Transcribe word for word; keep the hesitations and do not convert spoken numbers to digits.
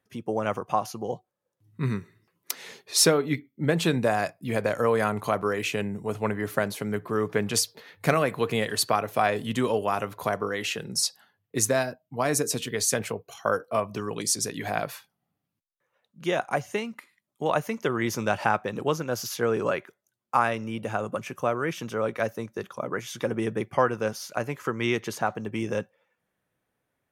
people whenever possible. Mm-hmm. So you mentioned that you had that early on collaboration with one of your friends from the group, and just kind of like looking at your Spotify, you do a lot of collaborations. Is that, why is that such an essential part of the releases that you have? Yeah, I think, well, I think the reason that happened, it wasn't necessarily like I need to have a bunch of collaborations, or like I think that collaboration is going to be a big part of this. I think for me, it just happened to be that